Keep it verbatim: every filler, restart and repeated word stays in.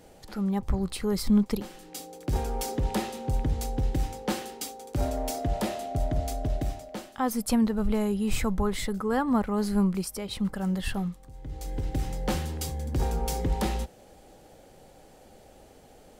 что у меня получилось внутри. А затем добавляю еще больше глэма розовым блестящим карандашом.